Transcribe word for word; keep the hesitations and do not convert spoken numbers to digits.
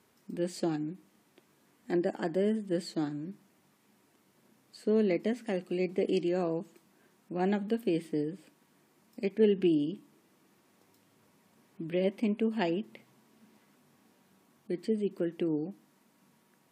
this one, and the other is this one. So let us calculate the area of one of the faces. It will be breadth into height, which is equal to